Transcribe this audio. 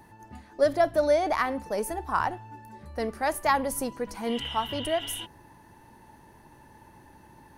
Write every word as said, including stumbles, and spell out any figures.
Lift up the lid and place in a pod. Then press down to see pretend coffee drips.